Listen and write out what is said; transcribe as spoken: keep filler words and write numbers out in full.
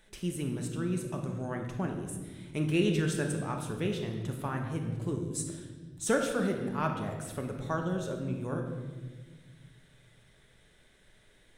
teasing mysteries of the Roaring Twenties. Engage your sense of observation to find hidden clues. Search for hidden objects from the parlors of New York